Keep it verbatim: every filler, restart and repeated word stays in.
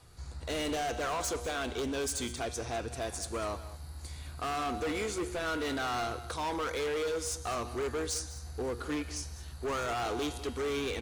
And uh, they're also found in those two types of habitats as well. Um, they're usually found in uh, calmer areas of rivers or creeks where uh, leaf debris and